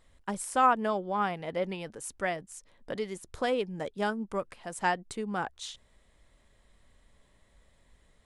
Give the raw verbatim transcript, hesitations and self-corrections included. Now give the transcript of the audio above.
I saw no wine at any of the spreads, but it is plain that young Brooke has had too much.